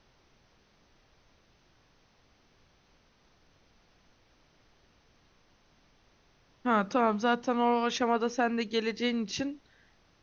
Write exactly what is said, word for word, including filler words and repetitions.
Ha tamam, zaten o aşamada sen de geleceğin için